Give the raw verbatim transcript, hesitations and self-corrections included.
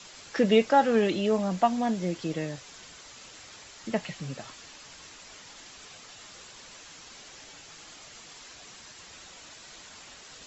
그 밀가루를 이용한 빵 만들기를 시작했습니다.